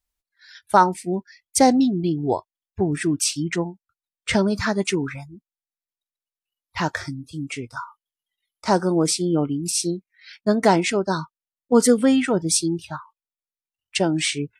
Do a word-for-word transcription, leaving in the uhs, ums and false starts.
仿佛在命令我步入其中，成为它的主人。他肯定知道，他跟我心有灵犀，能感受到我最微弱的心跳。正是